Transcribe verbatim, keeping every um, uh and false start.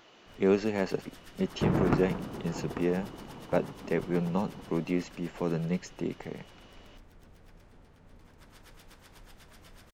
It also has A eighteen projects in Serbia, but that will not produce before the next decade.